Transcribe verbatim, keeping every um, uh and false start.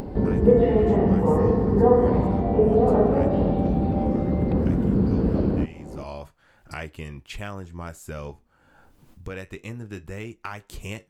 I can push myself I can go days off. I can challenge myself. But at the end of the day, I can't